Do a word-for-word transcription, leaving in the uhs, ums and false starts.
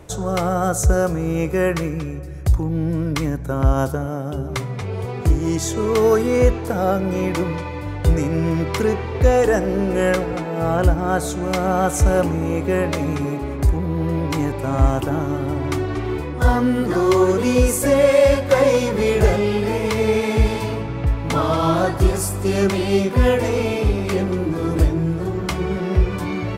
ശ്വാസമേകണേ പുണ്യതാത ഈശോയെ താങ്ങിടും നിൻ തൃക്കരങ്ങളാൽ ആശ്വാസമേകണേ പുണ്യതാത അന്തോനീസേ കൈവിടല്ലേ മാധ്യസ്ഥ്യമേകണേ